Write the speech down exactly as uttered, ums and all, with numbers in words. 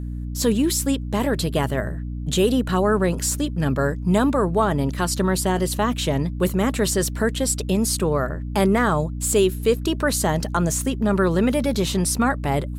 so you sleep better together. J D Power ranks Sleep Number number one in customer satisfaction with mattresses purchased in-store. And now, save fifty percent on the Sleep Number Limited Edition Smart Bed